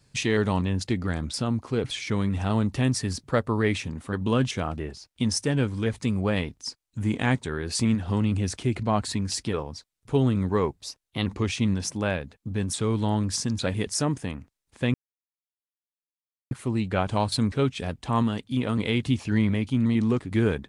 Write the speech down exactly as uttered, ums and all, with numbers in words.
shared on Instagram some clips showing how intense his preparation for Bloodshot is. Instead of lifting weights, the actor is seen honing his kickboxing skills, pulling ropes, and pushing the sled. "Been so long since I hit something. Thankfully got awesome coach at Tama Young eighty-three making me look good.